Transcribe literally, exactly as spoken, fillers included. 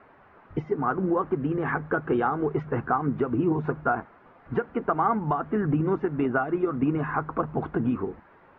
इससे मालूम हुआ कि दीन हक का क़याम व इस्तेहकाम जब ही हो सकता है जबकि तमाम बातिल दीनों से बेजारी और दीन हक पर पुख्तगी हो।